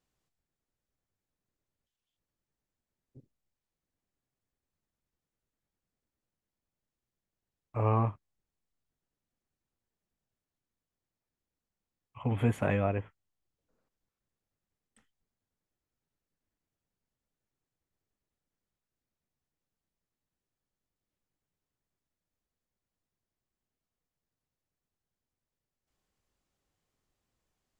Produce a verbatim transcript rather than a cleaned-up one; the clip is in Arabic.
اه، خنفسة، ايوه عارف.